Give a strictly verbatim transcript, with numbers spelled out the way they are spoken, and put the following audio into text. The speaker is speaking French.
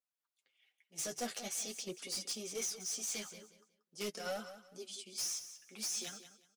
Les auteurs classiques les plus utilisés sont Cicéron, Diodore, Livius, Lucien,